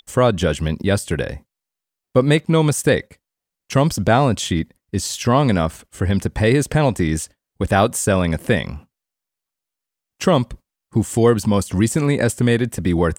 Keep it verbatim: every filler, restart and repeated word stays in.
fraud judgment yesterday. But make no mistake, Trump's balance sheet is strong enough for him to pay his penalties without selling a thing. Trump, who Forbes most recently estimated to be worth